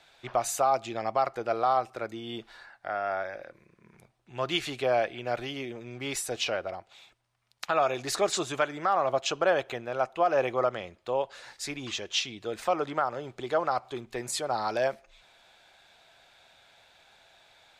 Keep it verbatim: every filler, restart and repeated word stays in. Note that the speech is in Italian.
di passaggi da una parte e dall'altra, di eh, modifiche in, arri- in vista, eccetera. Allora, il discorso sui falli di mano, la faccio breve, è che nell'attuale regolamento si dice, cito, il fallo di mano implica un atto intenzionale